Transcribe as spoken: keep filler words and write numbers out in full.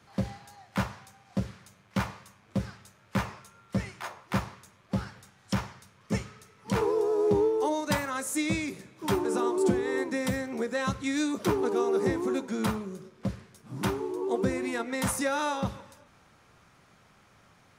Oh, then I see as I'm stranding without you, I got a handful of goo. Oh, baby, I miss ya.